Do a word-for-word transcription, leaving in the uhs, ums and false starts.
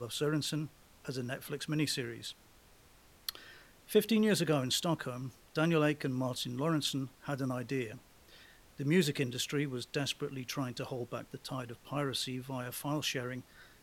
of Sørensen as a Netflix miniseries. Fifteen years ago in Stockholm, Daniel Ek and Martin Lorentzen had an idea. The music industry was desperately trying to hold back the tide of piracy via file sharing,